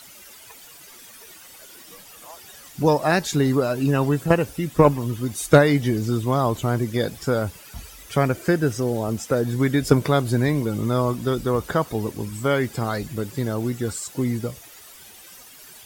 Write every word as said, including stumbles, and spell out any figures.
Well, actually, uh, you know, we've had a few problems with stages as well, trying to get, uh, trying to fit us all on stages. We did some clubs in England, and there were, there, there were a couple that were very tight, but, you know, we just squeezed up